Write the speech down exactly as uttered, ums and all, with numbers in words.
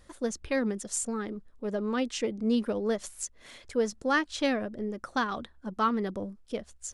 pathless pyramids of slime were the mitred Negro lifts, to his black cherub in the cloud abominable gifts.